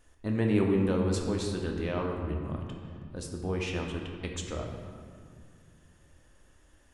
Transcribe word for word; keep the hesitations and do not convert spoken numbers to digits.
and many a window was hoisted at the hour of midnight as the boy shouted, "Extra!"